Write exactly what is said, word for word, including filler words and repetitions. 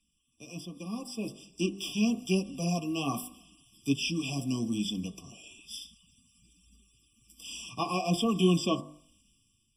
And so God says it can't get bad enough that you have no reason to praise. I, I started doing stuff